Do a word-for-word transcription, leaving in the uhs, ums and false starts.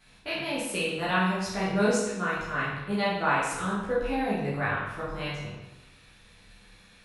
It may seem that I have spent most of my time in advice on preparing the ground for planting.